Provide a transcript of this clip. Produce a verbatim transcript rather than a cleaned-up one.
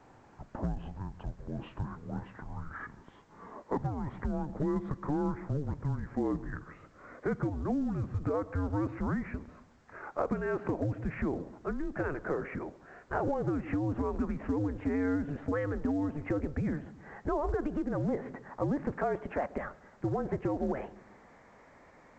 president of Mustang Restorations. I've been restoring classic cars for over thirty-five years. Heck, I'm known as the Doctor of Restorations. I've been asked to host a show, a new kind of car show. Not one of those shows where I'm going to be throwing chairs and slamming doors and chugging beers. No, I'm going to be giving a list, a list of cars to track down, the ones that drove away.